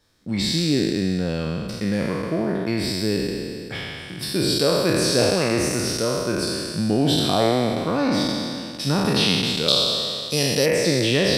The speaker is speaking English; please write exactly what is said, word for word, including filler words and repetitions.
we see it in, uh, in that report is that the stuff that's selling is the stuff that's most high in price. It's not the cheap stuff. And that suggests